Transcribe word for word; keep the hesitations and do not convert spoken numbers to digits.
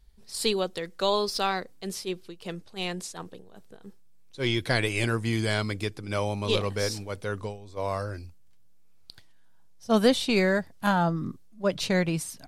see what their goals are, and see if we can plan something with them. So you kind of interview them and get to know them a yes. little bit and what their goals are. And so this year, um, what charities